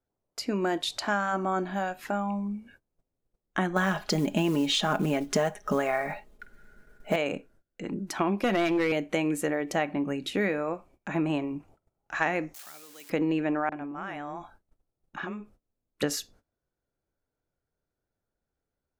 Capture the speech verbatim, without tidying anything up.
Too much time on her phone. I laughed and Amy shot me a death glare. Hey, don't get angry at things that are technically true. I mean, I probably couldn't even run a mile. I'm just